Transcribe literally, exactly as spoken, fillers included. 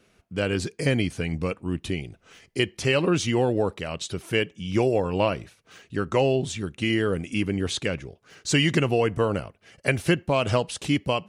that is anything but routine. It tailors your workouts to fit your life, your goals, your gear, and even your schedule, so you can avoid burnout. And Fitbod helps keep up